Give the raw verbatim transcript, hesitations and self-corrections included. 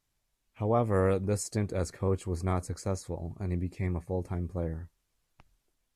However, this stint as coach was not successful, and he became a full-time player.